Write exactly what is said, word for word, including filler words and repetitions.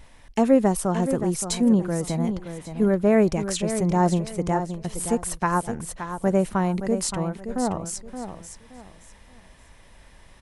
Every vessel has at least two Negroes in it, who are very dexterous in diving to the depth of six fathoms, where they find good store of pearls.